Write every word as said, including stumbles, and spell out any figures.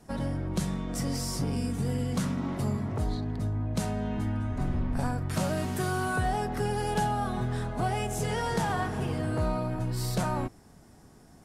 To see the post, I put the record on way till I hear our song.